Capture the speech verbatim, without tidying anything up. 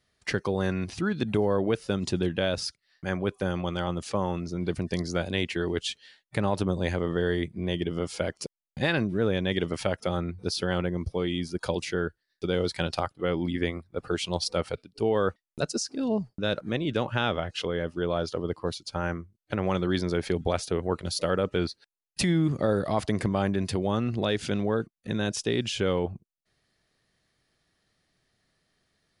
trickle in through the door with them to their desk and with them when they're on the phones and different things of that nature, which can ultimately have a very negative effect and really a negative effect on the surrounding employees, the culture. So they always kind of talked about leaving the personal stuff at the door. That's a skill that many don't have, actually, I've realized over the course of time. Kind of one of the reasons I feel blessed to work in a startup is two are often combined into one, life and work in that stage. So